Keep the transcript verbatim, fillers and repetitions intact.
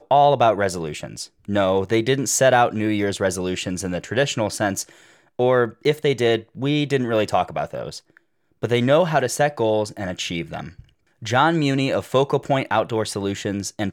all about resolutions. No, they didn't set out New Year's resolutions in the traditional sense, or if they did, we didn't really talk about those. But they know how to set goals and achieve them. John Muni of Focal Point Outdoor Solutions and